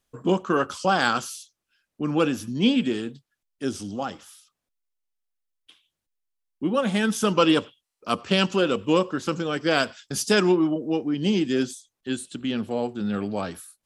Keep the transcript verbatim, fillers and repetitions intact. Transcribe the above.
book or a class when what is needed is life. We want to hand somebody a, a pamphlet, a book, or something like that. Instead, what we, what we need is, is to be involved in their life.